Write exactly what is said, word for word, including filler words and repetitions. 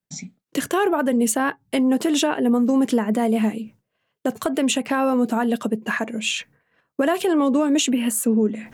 تختار بعض النساء إنه تلجأ لمنظومة العدالة هاي لتقدم شكاوى متعلقة بالتحرش، ولكن الموضوع مش بهالسهولة.